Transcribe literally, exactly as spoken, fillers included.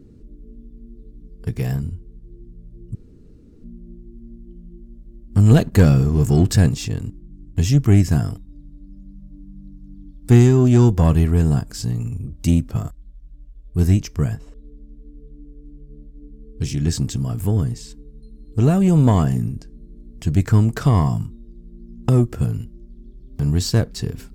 again, and let go of all tension as you breathe out. Feel your body relaxing deeper with each breath. As you listen to my voice, allow your mind to become calm, open, and receptive.